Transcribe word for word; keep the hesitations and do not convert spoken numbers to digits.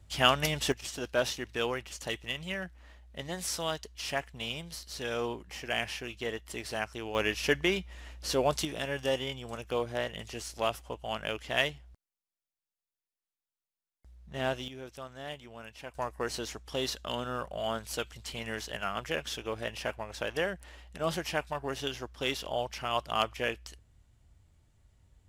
count name, so just to the best of your ability, just type it in here, and then select check names, so it should actually get it to exactly what it should be. So once you've entered that in, you want to go ahead and just left click on OK. Now that you have done that, you want to check mark where it says replace owner on subcontainers and objects, so go ahead and check mark aside there, and also check mark where it says replace all child object